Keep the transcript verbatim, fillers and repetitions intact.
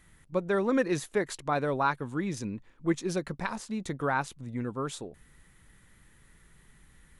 But their limit is fixed by their lack of reason, which is a capacity to grasp the universal.